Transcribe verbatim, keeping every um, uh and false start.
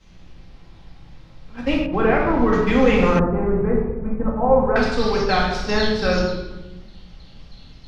I think whatever we're doing on a daily basis, we can all wrestle with that sense of